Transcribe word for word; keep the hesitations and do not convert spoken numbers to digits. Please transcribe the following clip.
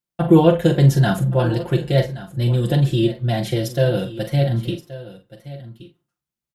พับโรดเคยเป็นสนามฟุตบอลและคริกเก็ตในนิวตันฮีทแมนเชสเตอร์ประเทศอังกฤษ